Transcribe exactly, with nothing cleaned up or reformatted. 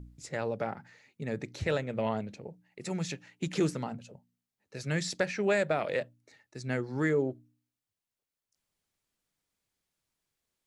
detail about, you know, the killing of the Minotaur. It's almost just, he kills the Minotaur. There's no special way about it. There's no real